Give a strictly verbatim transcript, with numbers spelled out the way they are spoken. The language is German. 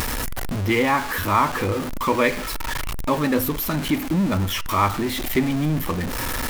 der Krake korrekt, auch wenn das Substantiv umgangssprachlich feminin verwendet wird.